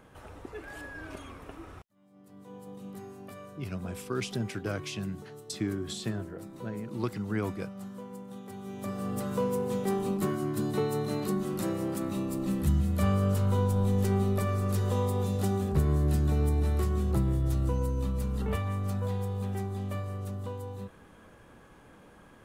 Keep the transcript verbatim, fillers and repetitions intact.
You know, my first introduction to Sandra, like, looking real good.